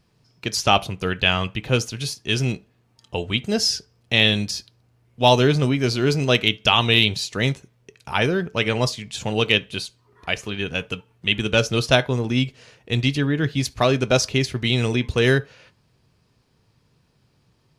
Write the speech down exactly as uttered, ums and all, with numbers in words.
get stops on third down because there just isn't a weakness. And while there isn't a weakness, there isn't like a dominating strength either. Like, unless you just want to look at just isolated at the maybe the best nose tackle in the league. And D J Reader, he's probably the best case for being an elite player.